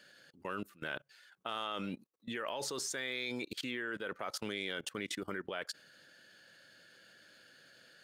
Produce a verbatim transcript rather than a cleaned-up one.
learn from that. Um, you're also saying here that approximately uh, twenty-two hundred blacks